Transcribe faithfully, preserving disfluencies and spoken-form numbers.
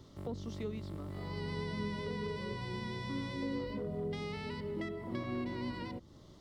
el socialisme.